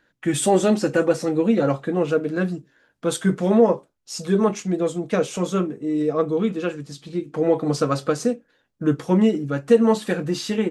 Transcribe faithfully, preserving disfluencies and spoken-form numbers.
que sans homme, ça tabasse un gorille, alors que non, jamais de la vie. Parce que pour moi, si demain tu me mets dans une cage sans homme et un gorille, déjà, je vais t'expliquer pour moi comment ça va se passer. Le premier, il va tellement se faire déchirer,